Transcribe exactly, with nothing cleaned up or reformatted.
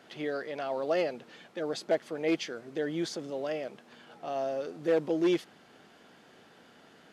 here in our land, their respect for nature, their use of the land, uh, their belief